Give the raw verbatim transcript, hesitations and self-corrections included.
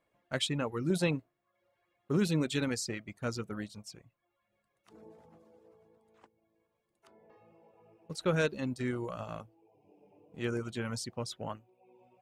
Actually, no, we're losing we're losing legitimacy because of the Regency. Let's go ahead and do uh, yearly legitimacy plus one.